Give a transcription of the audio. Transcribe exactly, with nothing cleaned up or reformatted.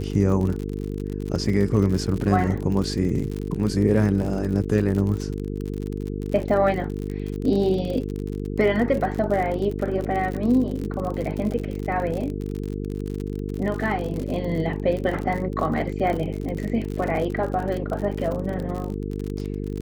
elegí a una. Así que dejo que me sorprenda, bueno. como si como si vieras en la, en la tele nomás. Está bueno. Y pero no te pasa por ahí, porque para mí, como que la gente que sabe no cae en, en las películas tan comerciales. Entonces por ahí capaz ven cosas que a uno no,